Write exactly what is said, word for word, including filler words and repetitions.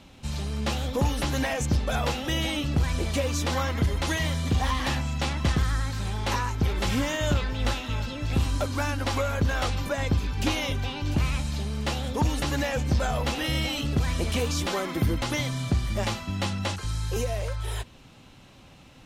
Who's been asking about me? In case you're wondering, I am him. Around the world, now I'm back again. Who's been asking about me? In case you're wondering, yeah.